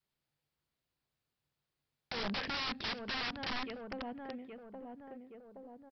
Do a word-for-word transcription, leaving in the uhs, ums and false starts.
Можно с палатками.